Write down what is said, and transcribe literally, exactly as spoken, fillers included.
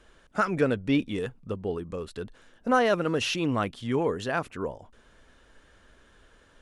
"I'm gonna beat you," the bully boasted, "and I haven't a machine like yours after all."